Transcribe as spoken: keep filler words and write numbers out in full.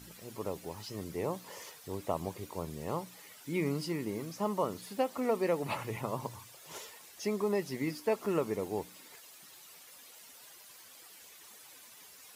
해보라고 하시는데요. 이것도 안 먹힐 것 같네요. 이은실님 삼 번 수다클럽이라고 말해요. 친구네 집이 수다클럽이라고.